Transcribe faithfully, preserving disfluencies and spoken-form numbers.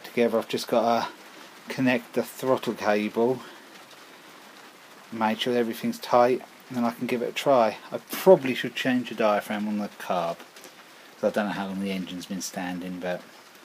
together. I've just got to connect the throttle cable, make sure everything's tight, and then I can give it a try. I probably should change the diaphragm on the carb, because I don't know how long the engine's been standing, but